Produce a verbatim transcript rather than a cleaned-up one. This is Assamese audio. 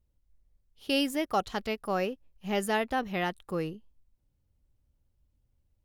সেই যে কথাতে কয় হেজাৰটা ভেড়াতকৈ